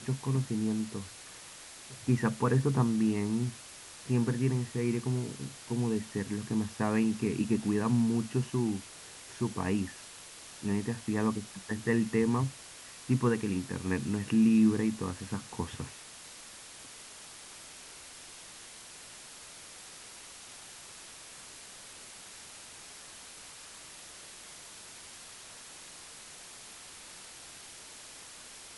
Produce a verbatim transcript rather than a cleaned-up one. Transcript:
muchos conocimientos. Quizás por eso también siempre tienen ese aire como, como de ser los que más saben y que, y que cuidan mucho su, su país. No sé si te has fijado que es el tema tipo de que el internet no es libre y todas esas cosas.